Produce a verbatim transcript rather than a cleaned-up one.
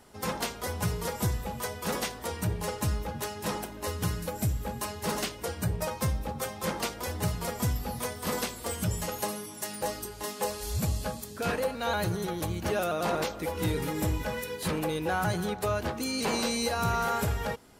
करे नाही इज्जत केहू सुने नाही बतिया